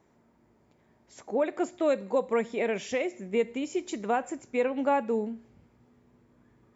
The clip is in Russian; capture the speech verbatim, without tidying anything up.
сколько стоит gopro hero шесть в две тысячи двадцать первом году